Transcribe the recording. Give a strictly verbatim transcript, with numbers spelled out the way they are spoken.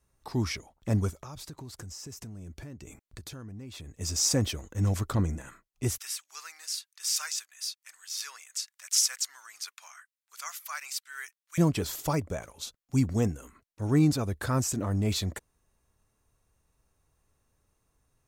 crucial. And with obstacles consistently impending, determination is essential in overcoming them. It's this willingness, decisiveness, and resilience that sets Marines apart. With our fighting spirit, we don't just fight battles, we win them. Marines are the constant our nation